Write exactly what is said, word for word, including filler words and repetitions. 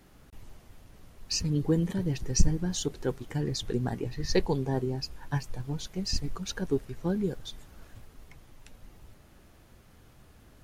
Se encuentra desde selvas subtropicales primarias y secundarias hasta bosques secos caducifolios.